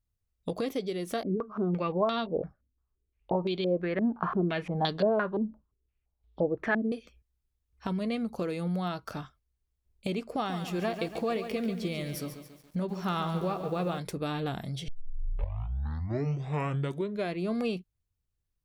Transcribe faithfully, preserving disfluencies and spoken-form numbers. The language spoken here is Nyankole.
Okwetegyereza eby'obuhangwa bwabo obireebera aha mazina gaabo, obutare hamwe n'emikoro y'omwaka erikwanjura ekworeka emigyenzo n'obuhangwa obw'abantu b'Arangi. Omuhanda gw'egaari y'omwika